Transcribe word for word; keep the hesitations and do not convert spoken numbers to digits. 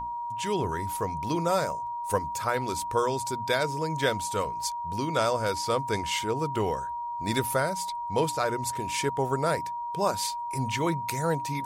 Jewelry from Blue Nile. From timeless pearls to dazzling gemstones, Blue Nile has something she'll adore. Need it fast? Most items can ship overnight. Plus, enjoy guaranteed